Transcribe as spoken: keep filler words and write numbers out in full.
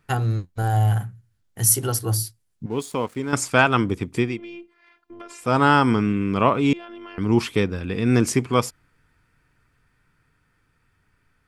ام السي بلس بلس؟ بص، هو في ناس فعلا بتبتدي بيه، بس انا من رأيي يعني ما يعملوش كده، لان السي بلس